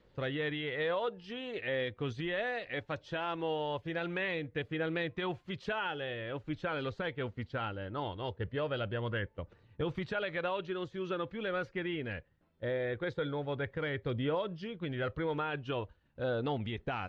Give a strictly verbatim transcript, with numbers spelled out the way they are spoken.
tra ieri e oggi, e così è, e facciamo finalmente, finalmente, è ufficiale, è ufficiale, lo sai che è ufficiale, no, no, che piove l'abbiamo detto, è ufficiale che da oggi non si usano più le mascherine, eh, questo è il nuovo decreto di oggi, quindi dal primo maggio, eh, non vietato,